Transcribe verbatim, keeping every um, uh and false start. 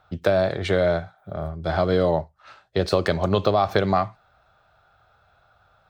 Víte, že Behavio je celkem hodnotová firma.